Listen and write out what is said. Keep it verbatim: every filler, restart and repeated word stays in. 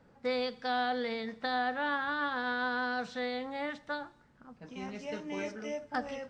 Te calentarás en esta... Aquí en este pueblo. Aquí.